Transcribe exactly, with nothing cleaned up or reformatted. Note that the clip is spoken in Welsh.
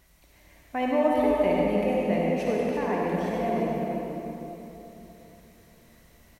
Mae modd rhedeg yn ei gefn trwy'r cae yn Llanelin.